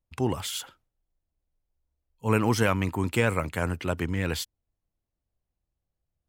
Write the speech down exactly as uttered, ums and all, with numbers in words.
pulassa. Olen useammin kuin kerran käynyt läpi mielessä